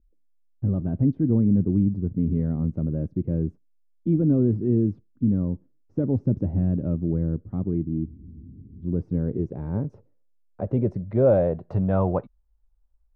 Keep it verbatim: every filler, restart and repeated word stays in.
I love that. Thanks for going into the weeds with me here on some of this, because even though this is, you know, several steps ahead of where probably the listener is at, I think it's good to know what